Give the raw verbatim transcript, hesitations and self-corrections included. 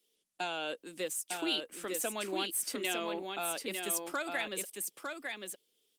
uh, this tweet uh, from this someone tweet wants to know uh, if know, this program uh, is if this program is